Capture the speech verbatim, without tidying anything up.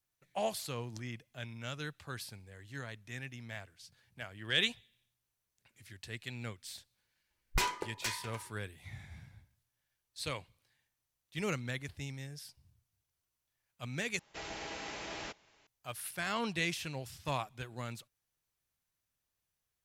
Also lead another person there. Your identity matters. Now, you ready? If you're taking notes, get yourself ready. So, do you know what a mega theme is? A mega a foundational thought that runs